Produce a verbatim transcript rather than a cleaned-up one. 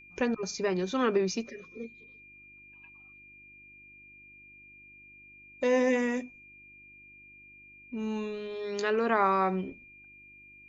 Prendo lo stipendio, sono una babysitter. Eh, mm, allora,